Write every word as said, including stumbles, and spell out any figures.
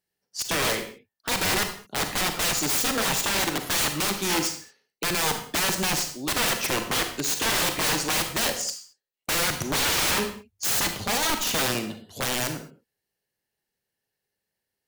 story. Hi, David. I've come across a similar story to the five monkeys in our business literature book. The story goes like this. A brown supply chain plan